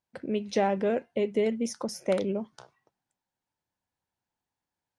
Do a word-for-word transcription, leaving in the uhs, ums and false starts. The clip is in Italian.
Mick Jagger ed Elvis Costello.